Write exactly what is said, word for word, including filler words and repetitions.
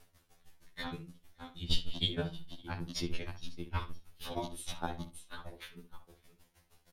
Kann ich hier ein Ticket nach Pforzheim kaufen?